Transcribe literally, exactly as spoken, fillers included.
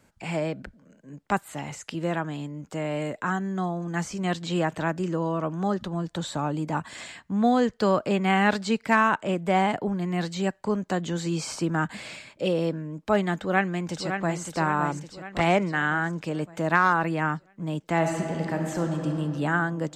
eh, pazzeschi, veramente, hanno una sinergia tra di loro molto molto solida, molto energica, ed è un'energia contagiosissima. E poi naturalmente c'è questa penna anche letteraria nei testi delle canzoni di Neil Young,